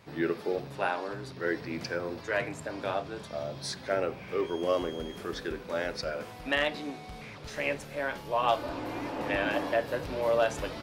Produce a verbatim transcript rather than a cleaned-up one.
Beautiful flowers, very detailed. Dragon stem goblet. Uh, it's kind of overwhelming when you first get a glance at it. Imagine transparent lava. Man, that, that's more or less like